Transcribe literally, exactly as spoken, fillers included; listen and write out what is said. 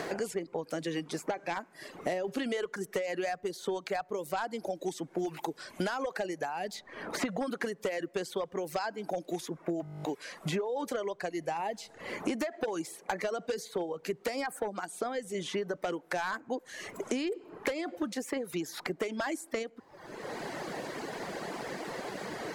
vagas, é importante a gente destacar. É, o primeiro critério é a pessoa que é aprovada em concurso público na localidade. O segundo critério, pessoa aprovada em concurso público de outra localidade. E depois, aquela pessoa que tem a formação exigida para o cargo e tempo de serviço, que tem mais tempo.